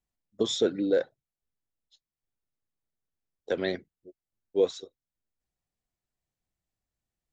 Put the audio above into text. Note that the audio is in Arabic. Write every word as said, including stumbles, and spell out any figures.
بص ال... تمام. وصل.